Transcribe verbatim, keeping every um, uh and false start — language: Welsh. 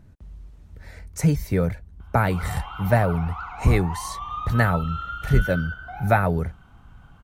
Teithiwr, baich, fewn, hiws, pnawn, rhythm, fawr.